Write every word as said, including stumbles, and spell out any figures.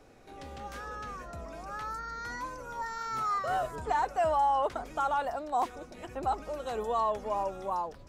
ثلاثة واو طلعوا لأمه ما بتقول غير واو واو واو.